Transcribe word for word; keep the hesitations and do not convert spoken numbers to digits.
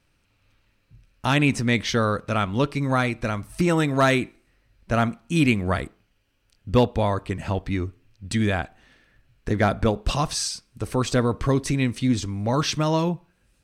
I need to make sure that I'm looking right, that I'm feeling right, that I'm eating right. Built Bar can help you do that. They've got Built Puffs, the first ever protein-infused marshmallow